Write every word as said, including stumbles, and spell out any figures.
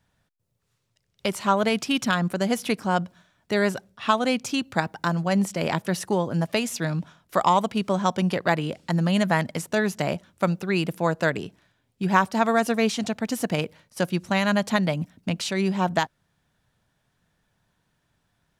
It's holiday tea time for the History Club. There is holiday tea prep on Wednesday after school in the Face Room for all the people helping get ready, and the main event is Thursday from three to four thirty. You have to have a reservation to participate, so if you plan on attending, make sure you have that.